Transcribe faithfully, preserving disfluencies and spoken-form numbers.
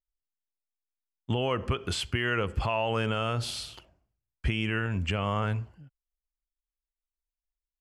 Lord, put the spirit of Paul in us, Peter and John.